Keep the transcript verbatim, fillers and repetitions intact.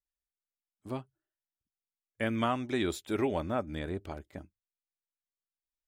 Va? En man blev just rånad nere i parken.